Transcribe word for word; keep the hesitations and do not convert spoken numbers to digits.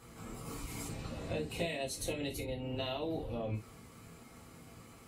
Okay, it's terminating in now. Um,